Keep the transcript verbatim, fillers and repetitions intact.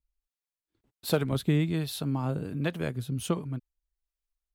Så er det måske ikke så meget netværket som så, men